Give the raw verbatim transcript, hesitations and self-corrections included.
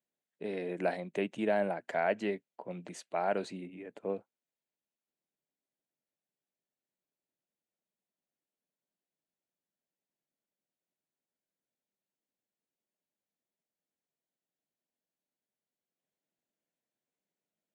eh, la gente ahí tirada en la calle con disparos y, y de todo.